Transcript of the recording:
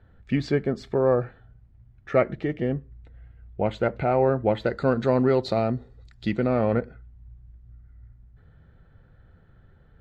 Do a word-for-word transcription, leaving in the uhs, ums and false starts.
A few seconds for our track to kick in. Watch that power, watch that current draw in real time. Keep an eye on it.